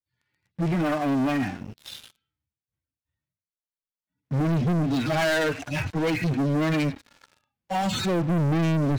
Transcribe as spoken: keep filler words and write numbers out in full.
even our own lands. Many human desires, aspirations, and yearnings also remain the